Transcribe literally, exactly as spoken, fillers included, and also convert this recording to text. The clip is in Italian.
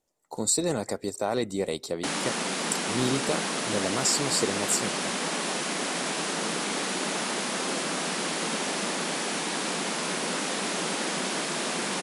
Con sede nella capitale di Reykjavik, milita nella massima serie nazionale.